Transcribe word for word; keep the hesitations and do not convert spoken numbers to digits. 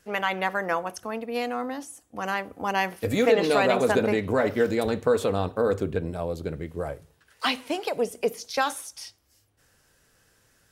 I mean, I never know what's going to be enormous when I when I've if you didn't know that was something. going to be great, you're the only person on earth who didn't know it was going to be great. I think it was. It's just.